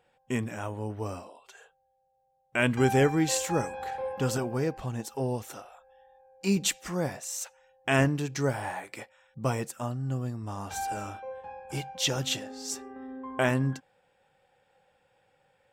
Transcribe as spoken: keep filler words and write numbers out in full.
in our world. And with every stroke does it weigh upon its author, each press and drag by its unknowing master, it judges, and